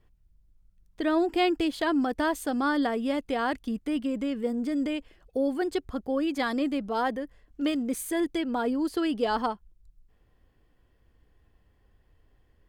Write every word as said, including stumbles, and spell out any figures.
त्र'ऊं घैंटें शा मता समां लाइयै त्यार कीते गेदे व्यंजन दे ओवन च फकोई जाने दे बाद में निस्सल ते मायूस होई गेआ हा।